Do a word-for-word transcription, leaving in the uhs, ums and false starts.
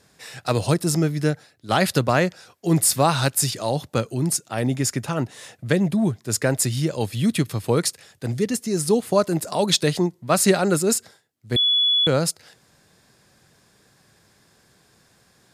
Aber heute sind wir wieder live dabei und zwar hat sich auch bei uns einiges getan. Wenn du das Ganze hier auf YouTube verfolgst, dann wird es dir sofort ins Auge stechen, was hier anders ist. Wenn du hörst,